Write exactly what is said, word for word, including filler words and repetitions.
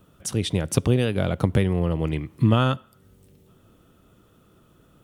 תספרי שנייה, תספרי לי רגע על הקמפיין מימון המונים. מה...